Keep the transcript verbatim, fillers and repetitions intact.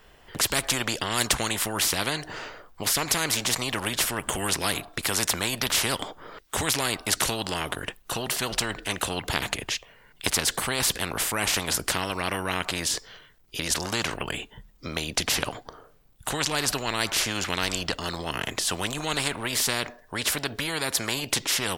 Expect you to be on twenty-four seven? Well, sometimes you just need to reach for a Coors Light because it's made to chill. Coors Light is cold lagered, cold filtered, and cold packaged. It's as crisp and refreshing as the Colorado Rockies. It is literally made to chill. Coors Light is the one I choose when I need to unwind. So when you want to hit reset, reach for the beer that's made to chill